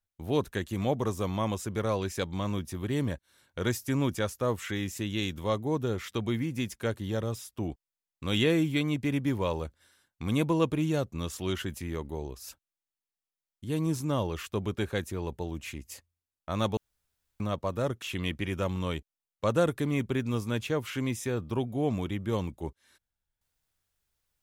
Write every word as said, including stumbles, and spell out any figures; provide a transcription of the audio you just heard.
Вот каким образом мама собиралась обмануть время, растянуть оставшиеся ей два года, чтобы видеть, как я расту. Но я ее не перебивала. Мне было приятно слышать ее голос. «Я не знала, что бы ты хотела получить». Она была на подарками передо мной, подарками, предназначавшимися другому ребенку.